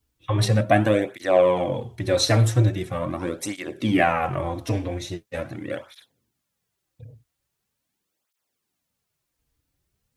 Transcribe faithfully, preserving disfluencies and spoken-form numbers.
他们现在搬到一个比较比较乡村的地方，然后有自己的地啊，然后种东西啊，怎么样？